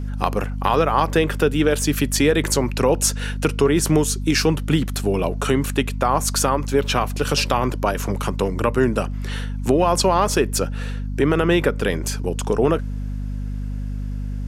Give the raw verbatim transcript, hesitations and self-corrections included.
Aber aller angedenkten Diversifizierung zum Trotz, der Tourismus ist und bleibt wohl auch künftig das gesamtwirtschaftliche Standbein vom Kanton Graubünden. Wo also ansetzen? Bei einem Megatrend, wo die Corona